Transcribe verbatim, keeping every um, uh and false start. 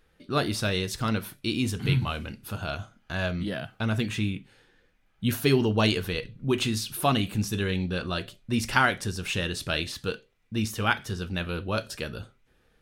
like you say, it's kind of, it is a big moment for her. Um, yeah. And I think she, you feel the weight of it, which is funny considering that like these characters have shared a space, but these two actors have never worked together.